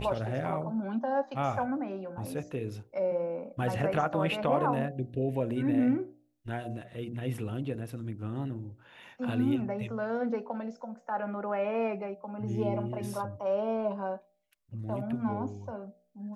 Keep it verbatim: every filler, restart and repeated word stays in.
Lógico, História eles colocam real. muita ficção Ah, no meio, com mas, certeza. é, Mas mas a retratam a história é história, né, real. do povo ali, né, Uhum. na, na, é, na Islândia, né, se eu não me engano, Sim, ali da tem Islândia e como eles conquistaram a Noruega e como eles vieram para a isso, Inglaterra. Então, muito boa. nossa,